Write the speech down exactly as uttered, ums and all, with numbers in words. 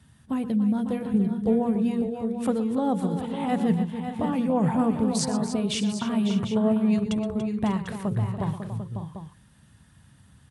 by the mother who bore you, for the love of heaven, by your hope of salvation, I implore you to turn back from the fall.